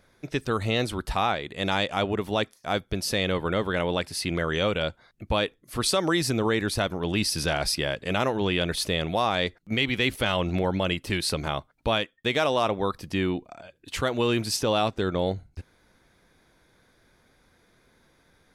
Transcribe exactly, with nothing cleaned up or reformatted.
I think that their hands were tied, and I, I would have liked, I've been saying over and over again, I would like to see Mariota, but for some reason the Raiders haven't released his ass yet, and I don't really understand why. Maybe they found more money too somehow, but they got a lot of work to do. Uh, Trent Williams is still out there, Noel.